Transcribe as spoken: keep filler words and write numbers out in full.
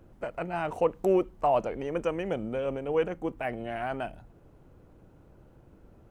แต่อนาคตกูต่อจากนี้มันจะไม่เหมือนเดิมเลยนะเว้ยถ้ากูแต่งงานอ่ะ